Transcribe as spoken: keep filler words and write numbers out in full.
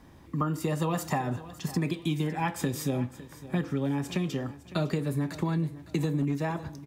Burn C S O S tab, just to make it easier to access, so that's a really nice change here. Okay, this next one is in the News app.